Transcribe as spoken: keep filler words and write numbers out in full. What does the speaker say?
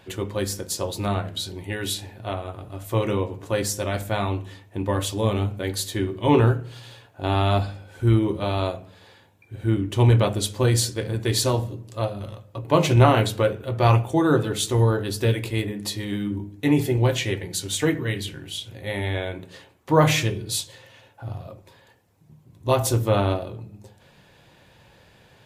to a place that sells knives. And here's uh, a photo of a place that I found in Barcelona, thanks to owner, uh, who uh, who told me about this place. They, they sell uh, a bunch of knives, but about a quarter of their store is dedicated to anything wet shaving, so straight razors and brushes, uh, lots of uh,